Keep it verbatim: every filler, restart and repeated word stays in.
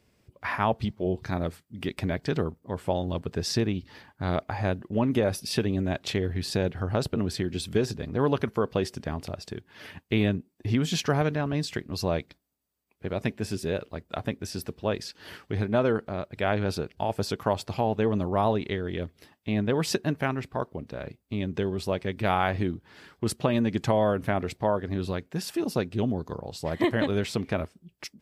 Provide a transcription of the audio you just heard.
how people kind of get connected or, or fall in love with this city. Uh, I had one guest sitting in that chair who said her husband was here just visiting. They were looking for a place to downsize to. And he was just driving down Main Street and was like, babe, I think this is it. Like, I think this is the place. We had another uh, a guy who has an office across the hall. They were in the Raleigh area, and they were sitting in Founders Park one day, and there was like a guy who was playing the guitar in Founders Park, and he was like, this feels like Gilmore Girls. Like, apparently there's some kind of